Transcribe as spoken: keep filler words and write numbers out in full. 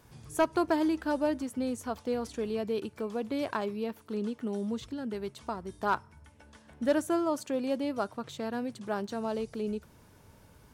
ਸਭ ਤੋਂ ਪਹਿਲੀ ਖਬਰ ਜਿਸ ਨੇ ਇਸ ਹਫ਼ਤੇ ਆਸਟ੍ਰੇਲੀਆ ਦੇ ਇੱਕ ਵੱਡੇ ਆਈ ਵੀ ਐਫ ਕਲੀਨਿਕ ਨੂੰ ਮੁਸ਼ਕਿਲਾਂ ਦੇ ਵਿੱਚ ਪਾ ਦਿੱਤਾ। ਦਰਅਸਲ ਆਸਟ੍ਰੇਲੀਆ ਦੇ ਵੱਖ-ਵੱਖ ਸ਼ਹਿਰਾਂ ਵਿੱਚ ਬ੍ਰਾਂਚਾਂ ਵਾਲੇ ਕਲੀਨਿਕ